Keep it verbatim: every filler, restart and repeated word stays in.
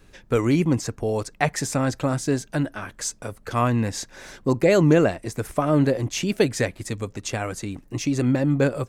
bereavement support, exercise classes and acts of kindness. Well, Gail Miller is the founder and chief executive of the charity, and she's a member of